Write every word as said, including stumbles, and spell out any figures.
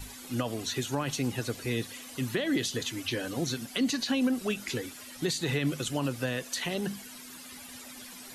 novels. His writing has appeared in various literary journals and Entertainment Weekly listed him as one of their ten